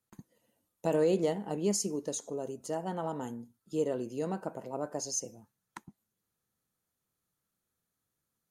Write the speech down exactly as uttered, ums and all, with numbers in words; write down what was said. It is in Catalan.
Però ella havia sigut escolaritzada en alemany i era l'idioma que parlava a casa seva.